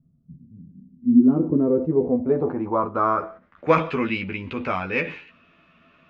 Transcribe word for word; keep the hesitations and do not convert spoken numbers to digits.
l'arco narrativo completo che riguarda quattro libri in totale,